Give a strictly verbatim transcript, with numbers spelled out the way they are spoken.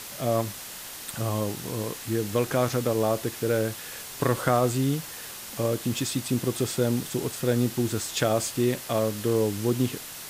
a je velká řada látek, které prochází tím čistícím procesem, jsou odstraněny pouze z části a do vodních